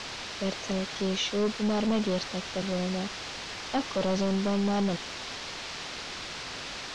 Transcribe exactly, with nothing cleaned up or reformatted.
perccel később már megértette volna, akkor azonban már nem.